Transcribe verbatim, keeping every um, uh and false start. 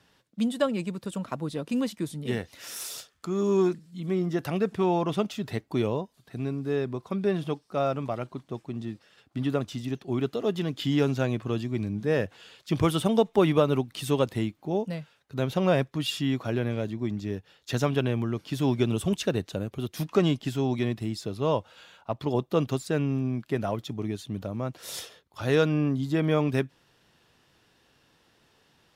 민주당 얘기부터 좀 가보죠. 김근식 교수님. 예. 그 이미 이제 당대표로 선출이 됐고요. 됐는데 뭐 컨벤션 효과는 말할 것도 없고 이제 민주당 지지율이 오히려 떨어지는 기현상이 벌어지고 있는데 지금 벌써 선거법 위반으로 기소가 돼 있고 네. 그다음에 성남에프씨 관련해 가지고 이제 제삼자 뇌물로 기소 의견으로 송치가 됐잖아요. 벌써 두 건이 기소 의견이 돼 있어서 앞으로 어떤 더 센 게 나올지 모르겠습니다만 과연 이재명 대표